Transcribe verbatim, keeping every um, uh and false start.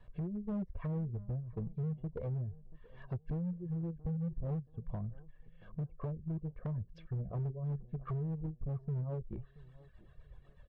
He always carries a burden into the air, a fear that he has been imposed upon, which greatly detracts from an otherwise agreeable personality.